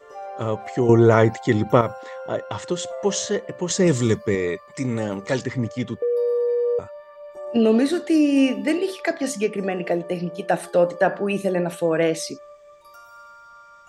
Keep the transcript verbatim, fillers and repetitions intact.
πιο light κλπ. Αυτός πώς, πώς έβλεπε την καλλιτεχνική του? Νομίζω ότι δεν είχε κάποια συγκεκριμένη καλλιτεχνική ταυτότητα που ήθελε να φορέσει.